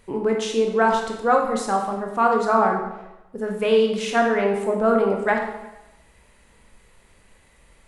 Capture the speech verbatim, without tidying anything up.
in which she had rushed to throw herself on her father's arm, with a vague, shuddering foreboding of wretch.